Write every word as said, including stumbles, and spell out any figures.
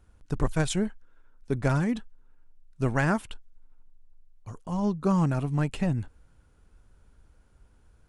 The professor, the guide, the raft, are all gone out of my ken.